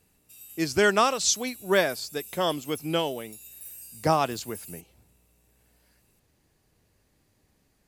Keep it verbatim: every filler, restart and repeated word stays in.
Is there not a sweet rest that comes with knowing God is with me?